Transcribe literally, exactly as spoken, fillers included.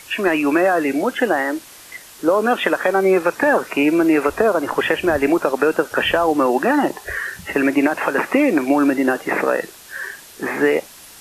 מאיומי האלימות שלהם, לא אומר שלכן אני אוותר, כי אם אני אוותר אני חושש מאלימות הרבה יותר קשה ומאורגנת של מדינת פלסטין מול מדינת ישראל. זה